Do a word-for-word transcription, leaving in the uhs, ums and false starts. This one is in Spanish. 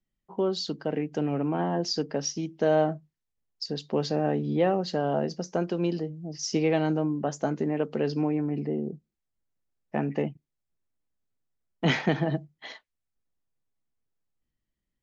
Su carrito normal, su casita, su esposa y ya, o sea, es bastante humilde. Sigue ganando bastante dinero, pero es muy humilde, Kanté.